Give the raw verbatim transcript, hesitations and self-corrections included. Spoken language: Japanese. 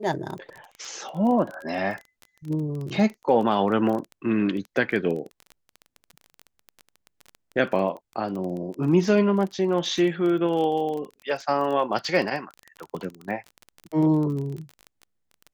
だなと。そうだね。うん、結構まあ俺も、うん、行ったけど、やっぱ、あの、海沿いの町のシーフード屋さんは間違いないもんね、どこでもね。うん。